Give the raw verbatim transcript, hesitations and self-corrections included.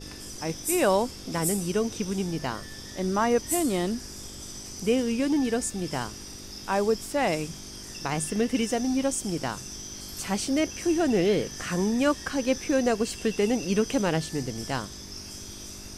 I feel. 나는 이런 기분입니다. In my opinion. 내 의견은 이렇습니다. I would say. 말씀을 드리자면 이렇습니다. 자신의 표현을 강력하게 표현하고 싶을 때는 이렇게 말하시면 됩니다.